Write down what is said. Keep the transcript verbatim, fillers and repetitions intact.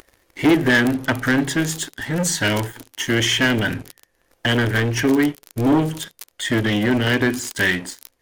He then apprenticed himself to a shaman and eventually moved to the United States.